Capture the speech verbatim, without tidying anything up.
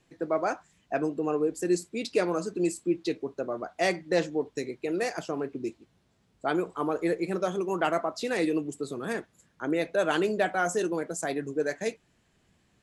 দেখতে পাবা এবং তোমার ওয়েবসাইটের স্পিড কেমন আছে তুমি স্পিড চেক করতে পারবা এক ড্যাশবোর্ড থেকে। কেমনে আসো আমরা একটু দেখি। তো আমি আমার এখানে তো আসলে কোনো ডাটা পাচ্ছি না, এই জন্য বুঝতেছো না। হ্যাঁ, আমি একটা রানিং ডাটা আছে এরকম একটা সাইটে ঢুকে দেখাই।